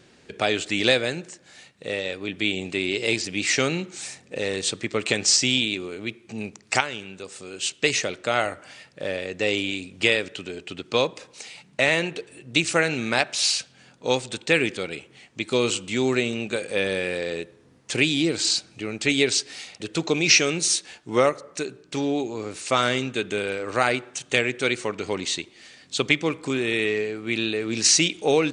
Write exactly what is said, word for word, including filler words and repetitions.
Pius the eleventh uh, will be in the exhibition, uh, so people can see what kind of a special car uh, they gave to the to the Pope, and different maps of the territory, because during uh, three years, during three years, the two commissions worked to find the right territory for the Holy See. So people could, uh, will will see all